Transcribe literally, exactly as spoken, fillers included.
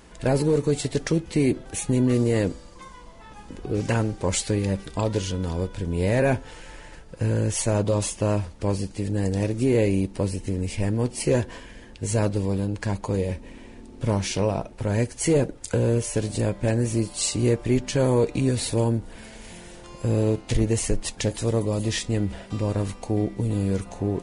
Razgovor koji ćete čuti snimljen je dan pošto je održana ova premijera sa dosta pozitivne energije i pozitivnih emocija. Zadovoljan kako je prošla projekcija. Srđa Penezić je pričao i o svom trideset četvorogodišnjem boravku u Njujorku